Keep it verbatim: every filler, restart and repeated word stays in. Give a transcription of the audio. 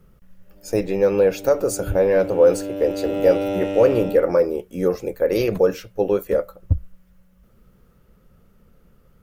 Соединенные Штаты сохраняют воинский контингент в Японии, Германии и Южной Корее больше полувека.